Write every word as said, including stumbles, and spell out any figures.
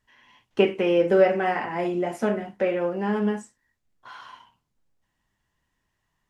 que te duerma ahí la zona, pero nada más.